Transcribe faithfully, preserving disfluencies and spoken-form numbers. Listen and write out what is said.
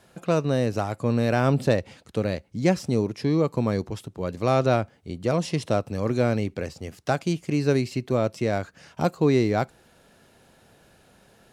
základné zákonné rámce, ktoré jasne určujú, ako majú postupovať vláda i ďalšie štátne orgány presne v takých krízových situáciách, ako je